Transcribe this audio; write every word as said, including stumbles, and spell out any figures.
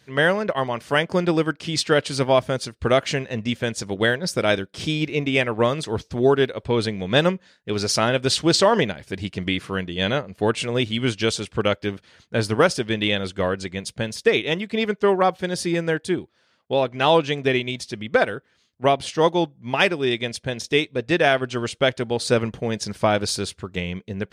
In Maryland, Armand Franklin delivered key stretches of offensive production and defensive awareness that either keyed Indiana runs or thwarted opposing momentum. It was a sign of the Swiss Army knife that he can be for Indiana. Unfortunately, he was just as productive as the rest of Indiana's guards against Penn State. And you can even throw Rob Phinisee in there too. While acknowledging that he needs to be better, Rob struggled mightily against Penn State, but did average a respectable seven points and five assists per game in the